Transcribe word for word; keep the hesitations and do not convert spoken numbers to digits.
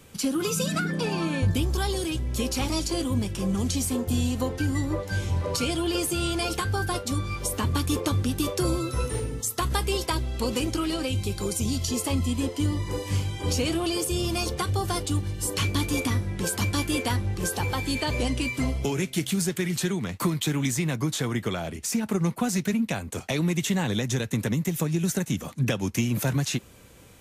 Cerulesina e dentro alle orecchie c'era il cerume che non ci sentivo più. Cerulesina, il tappo va giù, stappati e toppiti tu. Stappati il tappo dentro le orecchie così ci senti di più. Cerulesina, il tappo va giù, stappati i tappi, stappati i tappi, stappati i tappi anche tu. Orecchie chiuse per il cerume. Con Cerulesina gocce auricolari si aprono quasi per incanto. È un medicinale, leggere attentamente il foglio illustrativo. Da Buti in farmacia.